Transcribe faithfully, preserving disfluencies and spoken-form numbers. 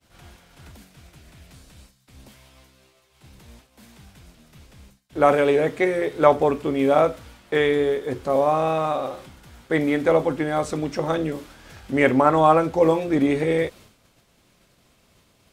La realidad es que la oportunidad, eh, estaba pendiente a la oportunidad hace muchos años. Mi hermano Alan Colón dirige